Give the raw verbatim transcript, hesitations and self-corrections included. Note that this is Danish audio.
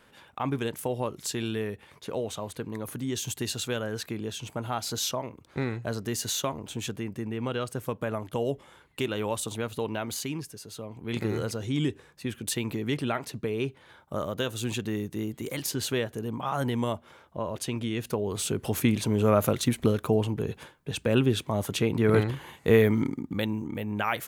ambivalent forhold til, øh, til årsafstemninger, fordi jeg synes, det er så svært at adskille. Jeg synes, man har sæson. Mm. Altså, det er sæson, synes jeg, det, det er nemmere. Det er også derfor, Ballon d'Or gælder jo også, som jeg forstår, den nærmest seneste sæson, hvilket mm. altså hele, så vi skulle tænke virkelig langt tilbage, og, og derfor synes jeg, det, det, det er altid svært. Det er meget nemmere at, at tænke i efterårets profil, som jo så i hvert fald Tipsbladet kår, som blev, blev spalvis meget fortjent i øvrigt. Mm. Øhm, men, men nej,